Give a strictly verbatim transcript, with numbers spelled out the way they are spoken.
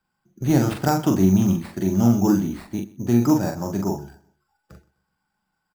Vi è lo strato dei ministri non gollisti del governo De Gaulle.